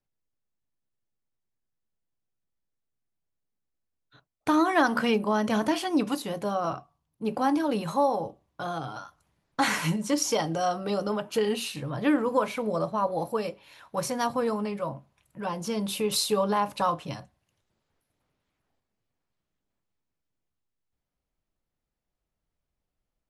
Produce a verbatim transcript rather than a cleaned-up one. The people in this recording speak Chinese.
当然可以关掉，但是你不觉得你关掉了以后，呃，就显得没有那么真实吗？就是如果是我的话，我会，我现在会用那种软件去修 live 照片。